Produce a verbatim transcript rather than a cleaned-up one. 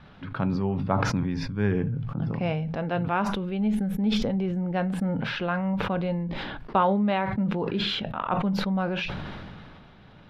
kann so wachsen, wie es will. Also. Okay, dann, dann warst du wenigstens nicht in diesen ganzen Schlangen vor den Baumärkten, wo ich ab und zu mal gestanden